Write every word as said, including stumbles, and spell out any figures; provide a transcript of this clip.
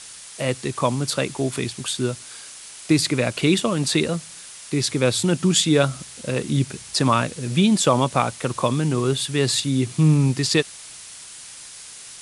at komme med tre gode Facebook-sider. Det skal være caseorienteret. Det skal være sådan, at du siger, uh, Ib, til mig, vi er en sommerpark, kan du komme med noget? Så vil jeg sige, hmm, det ser